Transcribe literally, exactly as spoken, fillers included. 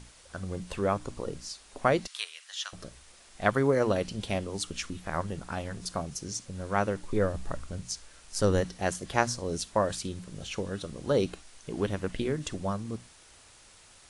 and went throughout the place, quite gay in the shelter, everywhere lighting candles which we found in iron sconces in the rather queer apartments, so that, as the castle is far seen from the shores of the lake, it would have appeared to one